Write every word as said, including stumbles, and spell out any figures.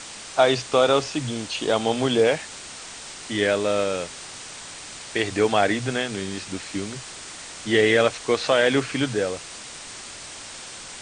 A história é o seguinte, é uma mulher que ela perdeu o marido, né, no início do filme, e aí ela ficou só ela e o filho dela.